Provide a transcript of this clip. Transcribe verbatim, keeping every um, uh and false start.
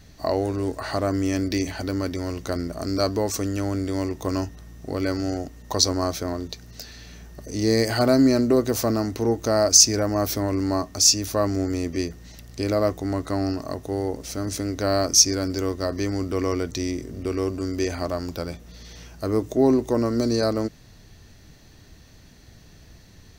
awolu haramiyandi hadama dingol kande anda bo fo nyawndingol kono wala mo kosama feŋolti ye haramiyando ke fanan puruka sirama feŋol ma asifa mumebe kelala kuma kan ako fenfen ka sirandiro ka be mu dololati dolo dum be haram tare abe kol kono men yalon